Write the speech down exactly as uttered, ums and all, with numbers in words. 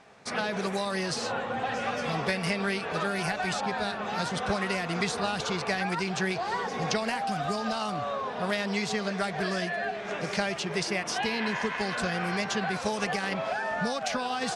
Over the Warriors, and Ben Henry, the very happy skipper, as was pointed out. He missed last year's game with injury. And John Ackland, well known around New Zealand Rugby League, the coach of this outstanding football team. We mentioned before the game, more tries